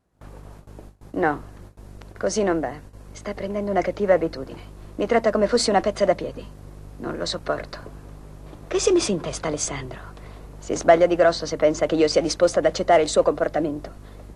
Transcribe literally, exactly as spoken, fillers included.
No, così non va. Sta prendendo una cattiva abitudine. Mi tratta come fossi una pezza da piedi. Non lo sopporto. Che si è messo in testa, Alessandro? Si sbaglia di grosso se pensa che io sia disposta ad accettare il suo comportamento.